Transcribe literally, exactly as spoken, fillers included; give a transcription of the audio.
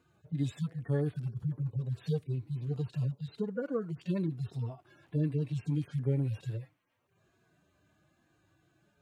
It is Secretary for the Department of Public Safety. He's with us to help us get a better understanding of this law. Dan, thank you so much for joining us today.